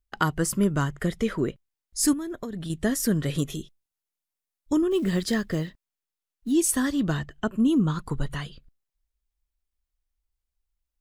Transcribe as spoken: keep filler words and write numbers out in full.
आपस में बात करते हुए सुमन और गीता सुन रही थी। उन्होंने घर जाकर ये सारी बात अपनी माँ को बताई।